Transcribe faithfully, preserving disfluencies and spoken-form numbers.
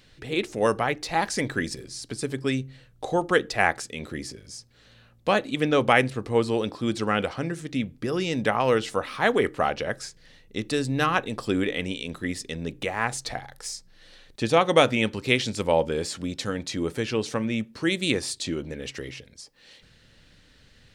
paid for by tax increases, specifically corporate tax increases. But even though Biden's proposal includes around one hundred fifty billion dollars for highway projects, it does not include any increase in the gas tax. To talk about the implications of all this, we turn to officials from the previous two administrations.